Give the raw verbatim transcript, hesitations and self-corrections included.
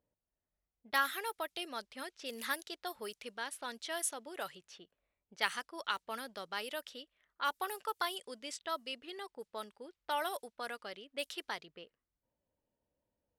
ଡାହାଣ ପଟେ ମଧ୍ୟ ଚିହ୍ନାଙ୍କିତ ହୋଇଥିବା ସଞ୍ଚୟସବୁ ରହିଛି, ଯାହାକୁ ଆପଣ ଦବାଇ ରଖି ଆପଣଙ୍କ ପାଇଁ ଉଦ୍ଦିଷ୍ଟ ବିଭିନ୍ନ କୁପନ୍‌କୁ ତଳ ଉପର କରି ଦେଖିପାରିବେ ।